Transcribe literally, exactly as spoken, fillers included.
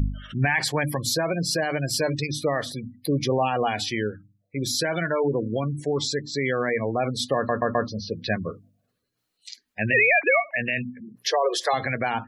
Max went from seven and seven and seventeen starts through, through July last year. He was seven and oh with a one point four six E R A and eleven starts in September. And then, and then Charlie was talking about